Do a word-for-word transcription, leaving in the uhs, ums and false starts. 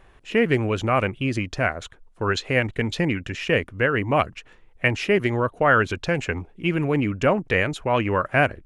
Shaving was not an easy task, for his hand continued to shake very much, and shaving requires attention even when you don't dance while you are at it.